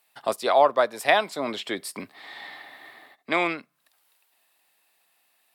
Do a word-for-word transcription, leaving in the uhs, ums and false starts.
als die Arbeit des Herrn zu unterstützen. Nun,